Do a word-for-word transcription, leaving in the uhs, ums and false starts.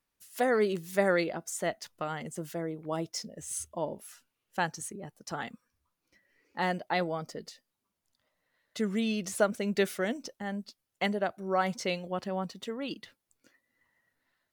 very, very upset by the very whiteness of fantasy at the time. And I wanted to read something different and ended up writing what I wanted to read.